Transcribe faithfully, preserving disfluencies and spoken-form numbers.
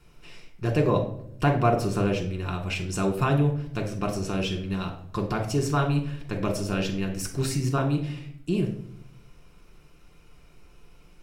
Dlatego tak bardzo zależy mi na Waszym zaufaniu, tak bardzo zależy mi na kontakcie z Wami, tak bardzo zależy mi na dyskusji z Wami i